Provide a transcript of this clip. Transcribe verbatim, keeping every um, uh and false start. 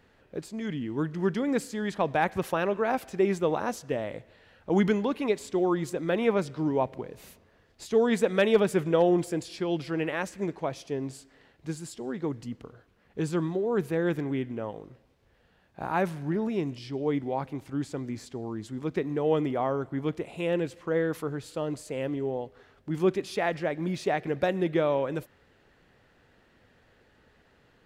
that's new to you. We're, we're doing this series called Back to the Flannel Graph. Today's the last day. Uh, we've been looking at stories that many of us grew up with, stories that many of us have known since children, and asking the questions, does the story go deeper? Is there more there than we had known? Uh, I've really enjoyed walking through some of these stories. We've looked at Noah and the ark. We've looked at Hannah's prayer for her son Samuel. We've looked at Shadrach, Meshach, and Abednego, and the